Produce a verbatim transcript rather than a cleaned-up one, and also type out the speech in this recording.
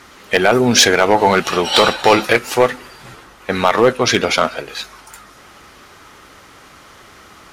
El álbum se grabó con el productor Paul Epworth en Marruecos y Los Ángeles.